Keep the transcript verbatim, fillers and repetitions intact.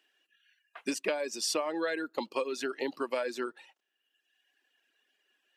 This guy is a songwriter, composer, improviser,